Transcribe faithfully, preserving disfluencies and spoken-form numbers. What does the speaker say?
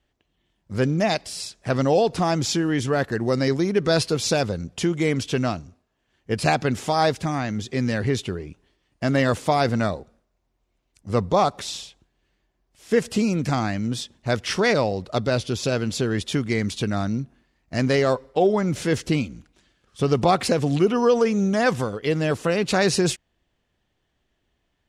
The Nets have an all-time series record when they lead a best of seven, two games to none. It's happened five times in their history, and they are five and oh. The Bucks, fifteen times, have trailed a best of seven series, two games to none, and they are oh and fifteen. So the Bucks have literally never in their franchise history